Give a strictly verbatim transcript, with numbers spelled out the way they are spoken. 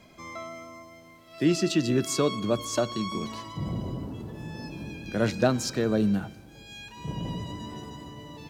тысяча девятьсот двадцатый год. Гражданская война.